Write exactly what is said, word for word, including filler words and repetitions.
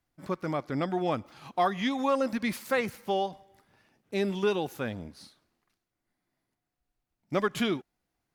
Put them up there. Number one, are you willing to be faithful in little things? Number two,